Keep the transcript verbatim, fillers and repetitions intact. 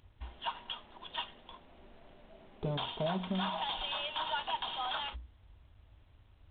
Tem os pontos, né?